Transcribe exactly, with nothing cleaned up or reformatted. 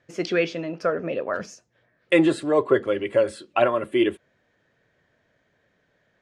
situation and sort of made it worse. And just real quickly, because I don't want to feed a